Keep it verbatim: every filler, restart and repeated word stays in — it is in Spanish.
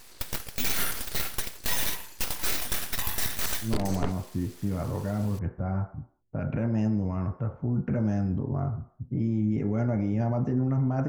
No, mano, sí, sí, va a tocar porque está, está tremendo, mano, está full tremendo, mano. Y bueno, aquí mi mamá tiene unas matrix